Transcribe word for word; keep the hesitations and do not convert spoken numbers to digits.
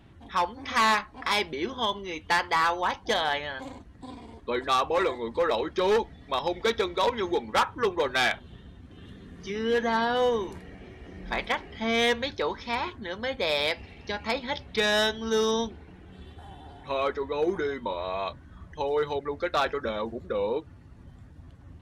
Không tha, ai biểu hôn người ta đau quá trời à. Tina mới là người có lỗi trước, mà hôn cái chân gấu như quần rách luôn rồi nè. Chưa đâu, phải rách thêm mấy chỗ khác nữa mới đẹp, cho thấy hết trơn luôn. Tha cho gấu đi mà. Thôi hôn luôn cái tay cho đều cũng được.